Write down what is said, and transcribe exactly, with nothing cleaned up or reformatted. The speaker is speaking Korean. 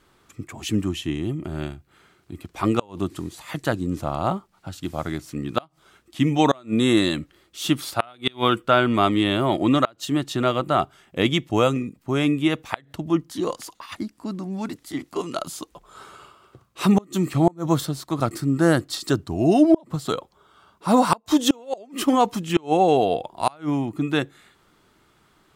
좀 조심조심 예. 이렇게 반가워도 좀 살짝 인사하시기 바라겠습니다. 김보라님 십사 개월 딸 맘이에요. 오늘 아침에 지나가다 애기 보행, 보행기에 발톱을 찧어서 아이고 눈물이 찔끔 났어. 한 번쯤 경험해 보셨을 것 같은데 진짜 너무 아팠어요. 아유 아프죠. 엄청 아프죠. 아유 근데